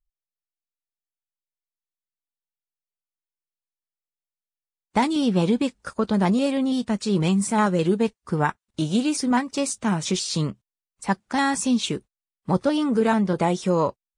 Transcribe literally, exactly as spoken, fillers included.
ダニー・ウェルベックことダニエル・ニータチー・メンサー・ウェルベックは、イギリス・マンチェスター出身。サッカー選手。元イングランド代表。